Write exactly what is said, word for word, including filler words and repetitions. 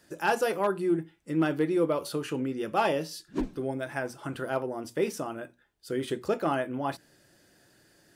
As I argued in my video about social media bias, the one that has Hunter Avalon's face on it, so you should click on it and watch.